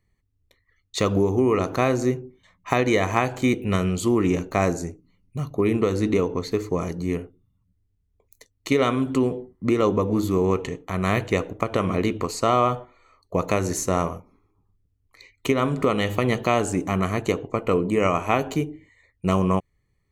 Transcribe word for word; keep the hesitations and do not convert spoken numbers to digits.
chaguo huru la kazi, hali ya haki na nzuri ya kazi, na kulindwa dhidi ya ukosefu wa ajira. Kila mtu bila ubaguzi wowote ana haki ya kupata malipo sawa kwa kazi sawa. Kila mtu anayefanya kazi ana haki ya kupata ujira wa haki na una